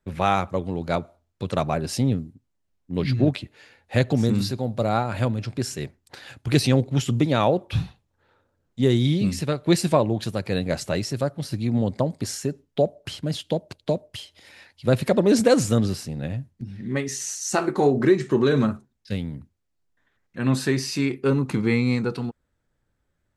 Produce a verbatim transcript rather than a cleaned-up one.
vá para algum lugar para o trabalho assim, Uhum. notebook, recomendo você Sim, comprar realmente um P C. Porque assim, é um custo bem alto, e aí sim. você vai, com esse valor que você está querendo gastar aí, você vai conseguir montar um P C top, mas top, top, que vai ficar pelo menos dez anos assim, né? Mas sabe qual é o grande problema? Sim. Eu não sei se ano que vem ainda estão.